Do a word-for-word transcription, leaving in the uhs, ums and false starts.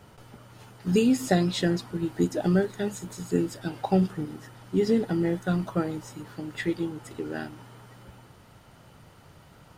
These sanctions prohibit American citizens and companies using American currency from trading with Iran.